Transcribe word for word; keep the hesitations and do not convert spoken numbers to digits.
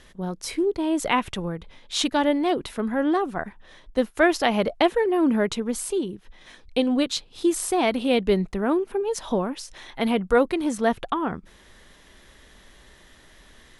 Well, two days afterward, she got a note from her lover, the first I had ever known her to receive, in which he said he had been thrown from his horse and had broken his left arm.